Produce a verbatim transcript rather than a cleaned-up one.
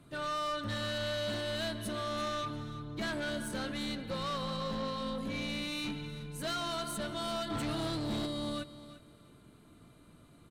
جان تو گه زمین گاهی ز آسمان جوی